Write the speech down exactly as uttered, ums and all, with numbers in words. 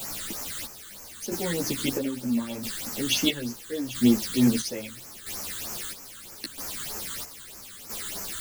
Simply need to keep an open mind, and she has urged me to do the same.